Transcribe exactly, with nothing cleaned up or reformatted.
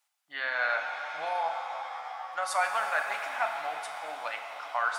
Yeah, well, no, so I learned that they can have multiple, like, car